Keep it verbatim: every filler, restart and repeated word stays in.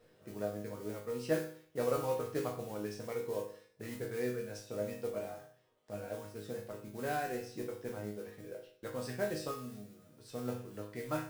particularmente con el gobierno provincial, y abordamos otros temas como el desembarco del I P P B en asesoramiento para, para algunas situaciones particulares y otros temas de índole general. Los concejales son, son los, los que más